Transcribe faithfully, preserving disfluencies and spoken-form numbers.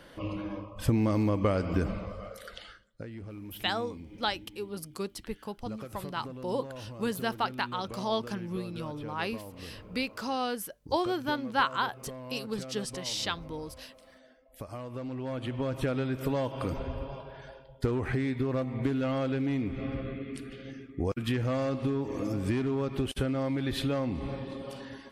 felt like it was good to pick up on from that book was the fact that alcohol can ruin your life, because other than that it was just a shambles. فأعظم الواجبات على الإطلاق توحيد رب العالمين والجهاد ذروة سنام الإسلام